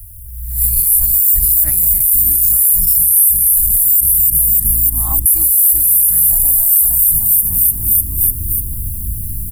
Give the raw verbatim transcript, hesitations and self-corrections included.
If we use a period, it's a neutral sentence, like this. I'll see you soon for another lesson on